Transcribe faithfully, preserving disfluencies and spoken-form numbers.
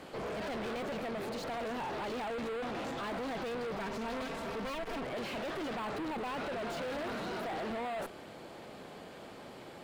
التمرينات اللي كان المفروض يشتغلوا عليها اول يوم عادوها تاني وبعتوها لنا، وده يمكن الحاجات اللي بعتوها بعد الشغل اللي هو